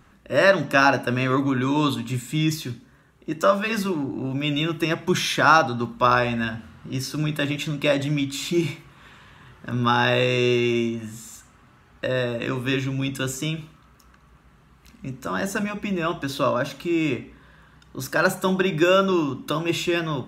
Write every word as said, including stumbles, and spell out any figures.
Era um cara também orgulhoso, difícil. E talvez o, o menino tenha puxado do pai, né? Isso muita gente não quer admitir, mas é, eu vejo muito assim. Então essa é a minha opinião, pessoal. Acho que os caras estão brigando, estão mexendo